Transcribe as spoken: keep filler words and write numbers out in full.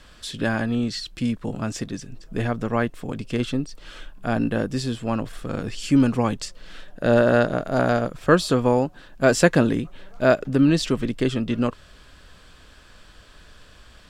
Sudanese people and citizens. They have the right for education, and uh, this is one of uh, human rights. Uh, uh, first of all, uh, secondly, uh, the Ministry of Education did not